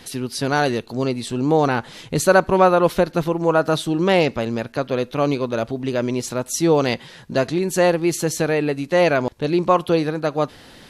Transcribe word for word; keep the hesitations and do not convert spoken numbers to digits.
istituzionale del Comune di Sulmona è stata approvata l'offerta formulata sul MEPA, il mercato elettronico della pubblica amministrazione, da Clean Service S R L di Teramo per l'importo di trentaquattro